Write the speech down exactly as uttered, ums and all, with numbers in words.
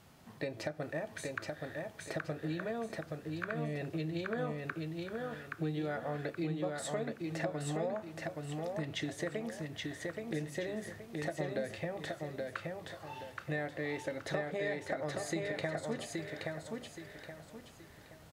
then tap on apps, then tap on apps, tap on email, tap on email, and in email, and in email. When you are on the inbox screen, tap on more, tap on more, then choose settings, then choose settings, in settings, tap on the account, tap on the account. Nowadays at the top here, tap on sync account switch, sync account switch.